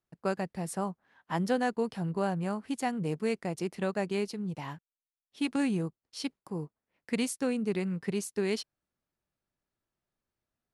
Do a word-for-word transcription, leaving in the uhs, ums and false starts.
과 같아서 안전하고 견고하며 휘장 내부에까지 들어가게 해줍니다. 히브리 육, 십구. 그리스도인들은 그리스도의